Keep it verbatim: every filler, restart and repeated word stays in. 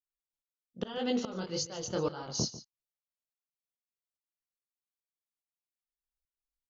Rarament forma cristalls tabulars.